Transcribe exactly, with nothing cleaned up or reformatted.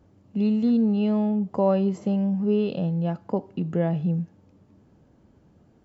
Lily Neo Goi Seng Hui and Yaacob Ibrahim